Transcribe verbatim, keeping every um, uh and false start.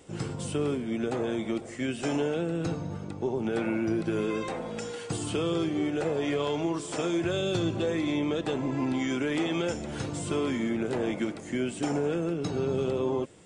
Söyle gökyüzüne o nerede? Söyle yağmur söyle değmeden yüreğime, söyle gökyüzüne o